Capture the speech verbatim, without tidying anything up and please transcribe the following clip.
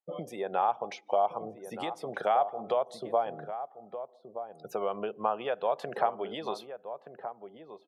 sie ihr nach und sprachen, sie geht zum Grab, um dort zu weinen. Als aber Maria dorthin kam, wo Jesus